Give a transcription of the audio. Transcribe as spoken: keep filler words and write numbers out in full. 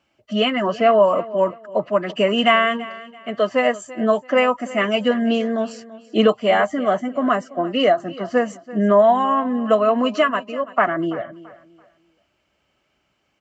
tienen, o sea, o por, o por el que dirán. Entonces, no creo que sean ellos mismos y lo que hacen lo hacen como a escondidas. Entonces, no lo veo muy llamativo para mí, ¿verdad?